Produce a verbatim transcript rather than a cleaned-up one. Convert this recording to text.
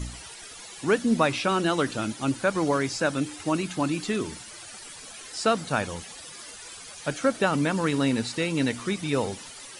Written by Sean Ellerton on February seventh, twenty twenty-two. Subtitled: A trip down memory lane of staying in a creepy old